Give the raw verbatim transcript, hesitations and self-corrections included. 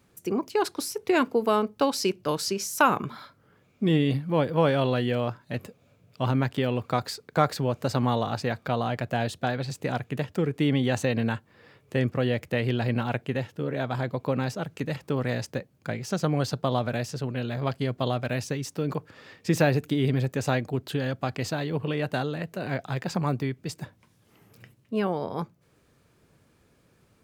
Mutta joskus se työnkuva on tosi, tosi sama. Niin, voi, voi olla joo. Että oonhan mäkin ollut kaksi, kaksi vuotta samalla asiakkaalla aika täyspäiväisesti arkkitehtuuritiimin jäsenenä. Tein projekteihin lähinnä arkkitehtuuria ja vähän kokonaisarkkitehtuuria ja sitten kaikissa samoissa palavereissa, suunnilleen vakiopalavereissa istuin kuin sisäisetkin ihmiset ja sain kutsuja jopa kesäjuhliin ja tälleen, että aika samantyyppistä. Joo.